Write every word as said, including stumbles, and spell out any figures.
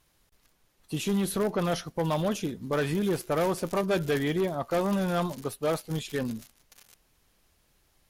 В течение срока наших полномочий Бразилия старалась оправдать доверие, оказанное нам государствами-членами.